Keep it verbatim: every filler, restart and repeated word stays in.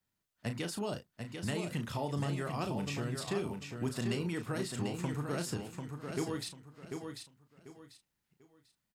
And guess what? And guess now what? you can call them now on your auto insurance your too, auto insurance with the too. Name Your Price tool from Progressive. From Progressive. It works. It works. It works.